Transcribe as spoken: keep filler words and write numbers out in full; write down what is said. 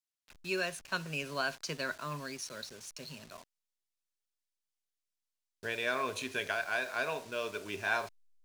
U S companies left to their own resources to handle. Randy, I don't know what you think. I, I, I don't know that we have